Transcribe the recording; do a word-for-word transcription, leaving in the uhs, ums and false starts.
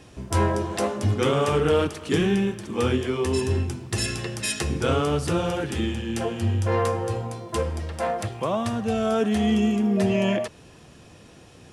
В городке твоем до зари подари мне